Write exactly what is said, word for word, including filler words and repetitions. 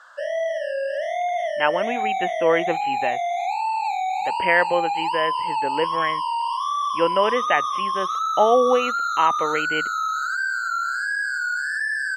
Now, when we read the stories of Jesus, the parables of Jesus, his deliverance, you'll notice that Jesus always operated